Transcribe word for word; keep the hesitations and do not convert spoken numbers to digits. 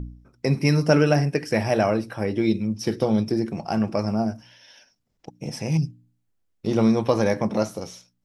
entiendo tal vez la gente que se deja de lavar el cabello y en cierto momento dice como, ah, no pasa nada. Puede ser. Y lo mismo pasaría con rastas.